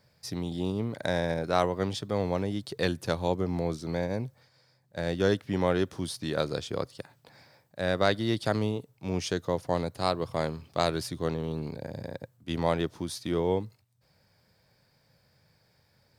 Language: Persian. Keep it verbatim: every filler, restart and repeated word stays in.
میگیم در واقع میشه به عنوان یک التهاب مزمن یا یک بیماری پوستی ازش یاد کرد. و اگه یک کمی موشکافانه تر بخوایم بررسی کنیم این بیماری پوستی رو،